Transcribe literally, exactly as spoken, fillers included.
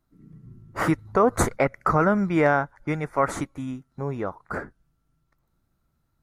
He taught at Columbia University, New York.